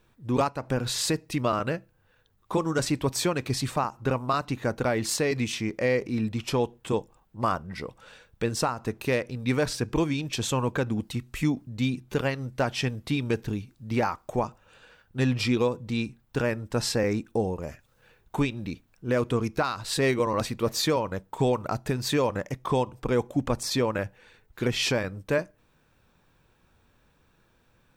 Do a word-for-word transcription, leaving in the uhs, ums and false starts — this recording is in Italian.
durata per settimane, con una situazione che si fa drammatica tra il sedici e il diciotto maggio. Pensate che in diverse province sono caduti più di trenta centimetri di acqua nel giro di trentasei ore. Quindi le autorità seguono la situazione con attenzione e con preoccupazione crescente.